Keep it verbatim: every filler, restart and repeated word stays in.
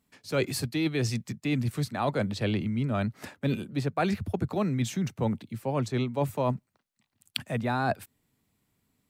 Så, så det vil jeg sige, det, det er en fuldstændig afgørende detalje i mine øjne. Men hvis jeg bare lige skal prøve at begrunde mit synspunkt i forhold til, hvorfor at jeg